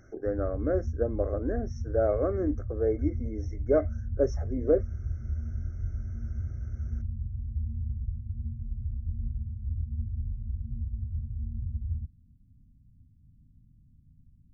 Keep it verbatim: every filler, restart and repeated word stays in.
d aneɣmas d ameɣnas daɣen n teqbaylit yezga asḥbibat